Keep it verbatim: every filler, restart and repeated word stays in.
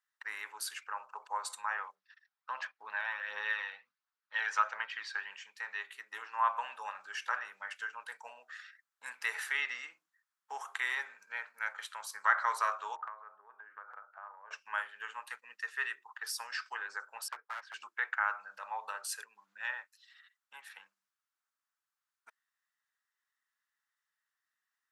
criei vocês para um propósito maior. Então, tipo, né, é, é exatamente isso, a gente entender que Deus não abandona, Deus está ali, mas Deus não tem como interferir, porque, né, na questão assim, vai causar dor, causa dor, Deus vai tratar, lógico, mas Deus não tem como interferir, porque são escolhas, é consequências do pecado, né, da maldade do ser humano, né, enfim.